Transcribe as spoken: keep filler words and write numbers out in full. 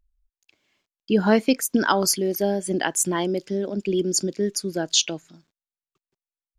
Die häufigsten Auslöser sind Arzneimittel und Lebensmittelzusatzstoffe.